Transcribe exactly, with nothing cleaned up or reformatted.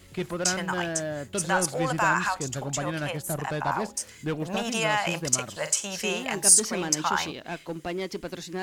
que podran eh, tots so els visitants que ens acompanyen en aquesta ruta de tapes degustar fins al sis de març. Sí, en cap de setmana, això sí, acompanyats i patrocinats